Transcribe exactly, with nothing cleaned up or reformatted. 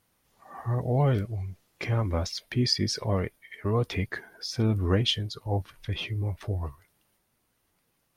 Her oil on canvas pieces are erotic celebrations of the human form.